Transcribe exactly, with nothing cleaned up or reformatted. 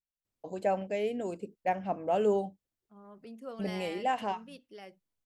ở trong cái nồi thịt đang hầm đó luôn. Ờ, bình thường Mình nghĩ là là trứng hầm. vịt là